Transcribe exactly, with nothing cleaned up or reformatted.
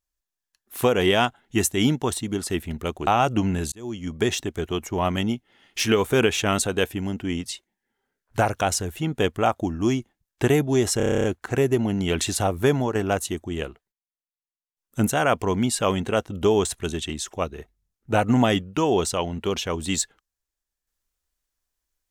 Fără ea este imposibil să-i fim plăcuți. A, Dumnezeu iubește pe toți oamenii și le oferă șansa de a fi mântuiți, dar ca să fim pe placul Lui, trebuie să credem în El și să avem o relație cu El. În țara promisă au intrat douăsprezece iscoade, dar numai două s-au întors și au zis: